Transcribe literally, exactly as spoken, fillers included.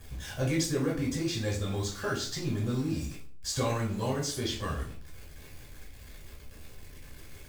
against their reputation as the most cursed team in the league. Starring Lawrence Fishburne.